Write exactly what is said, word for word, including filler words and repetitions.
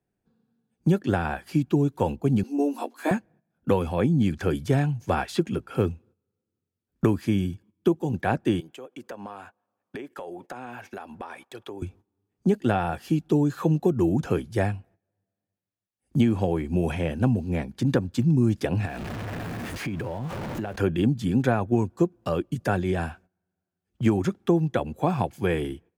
Nhất là khi tôi còn có những môn học khác, đòi hỏi nhiều thời gian và sức lực hơn. Đôi khi, tôi còn trả tiền cho Itamar để cậu ta làm bài cho tôi, nhất là khi tôi không có đủ thời gian. Như hồi mùa hè năm một nghìn chín trăm chín mươi chẳng hạn. Khi đó là thời điểm diễn ra World Cup ở Italia. Dù rất tôn trọng khóa học về